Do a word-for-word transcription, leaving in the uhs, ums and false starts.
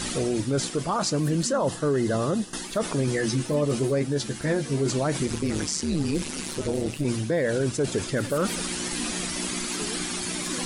Old Mister Possum himself hurried on, chuckling as he thought of the way Mister Panther was likely to be received with old King Bear in such a temper.